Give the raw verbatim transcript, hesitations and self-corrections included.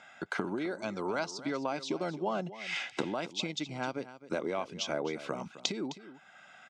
your career, and the rest of your life, so you'll learn, one, the life-changing habit that we often shy away from. Two,